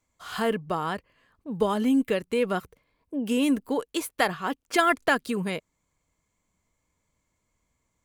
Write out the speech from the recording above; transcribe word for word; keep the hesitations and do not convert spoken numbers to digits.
ہر بار bowling کرتے وقت گیند کو اس طرح چاٹتا کیوں ہے؟